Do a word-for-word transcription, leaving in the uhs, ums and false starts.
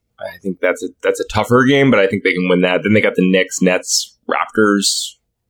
I think that's a that's a tougher game, but I think they can win that. Then they got the Knicks, Nets, Raptors.